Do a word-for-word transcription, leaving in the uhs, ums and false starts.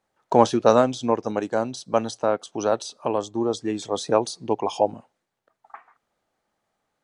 Com a ciutadans nord-americans van estar exposats a les dures lleis racials d'Oklahoma.